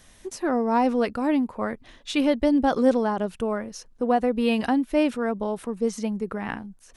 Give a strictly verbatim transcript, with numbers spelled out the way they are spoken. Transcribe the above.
Since her arrival at Gardencourt, she had been but little out of doors, the weather being unfavorable for visiting the grounds.